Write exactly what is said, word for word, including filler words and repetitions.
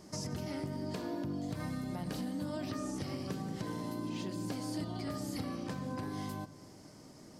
Maintenant je sais, je sais ce que c'est.